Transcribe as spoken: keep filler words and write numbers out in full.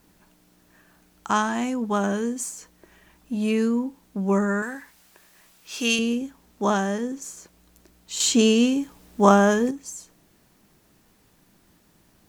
I was, you were, he was, she was.